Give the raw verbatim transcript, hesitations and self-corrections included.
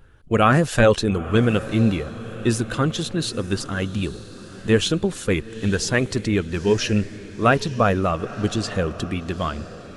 What I have felt in the women of India is the consciousness of this ideal, their simple faith in the sanctity of devotion lighted by love which is held to be divine.